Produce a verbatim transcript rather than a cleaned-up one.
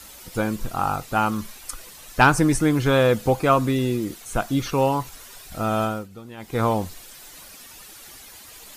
cent a tam, tam si myslím, že pokiaľ by sa išlo uh, do nejakého